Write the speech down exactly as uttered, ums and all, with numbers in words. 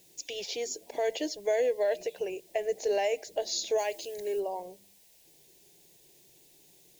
species perches very vertically and its legs are strikingly long.